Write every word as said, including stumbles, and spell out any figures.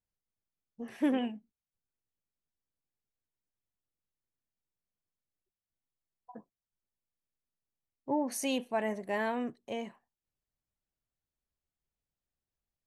Uh, sí, Forrest Gump es